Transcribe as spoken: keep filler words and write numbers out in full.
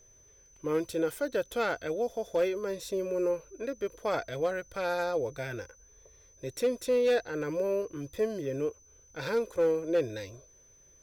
Mountain Afagyato a ɛwɔ hɔhɔe mansin mu no ne bepo a ɛware paa wɔ Ghana. Ne tenten yɛ anamon mpem mmienu ahankron ne nnan.